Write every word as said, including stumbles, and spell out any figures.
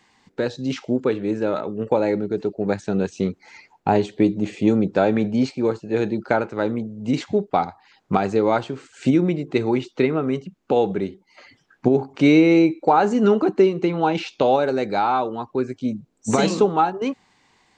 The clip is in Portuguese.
peço desculpa às vezes a algum colega meu que eu tô conversando assim a respeito de filme e tal, e me diz que gosta de terror, eu digo, cara, tu vai me desculpar, mas eu acho filme de terror extremamente pobre, porque quase nunca tem, tem uma história legal, uma coisa que vai Sim. somar nem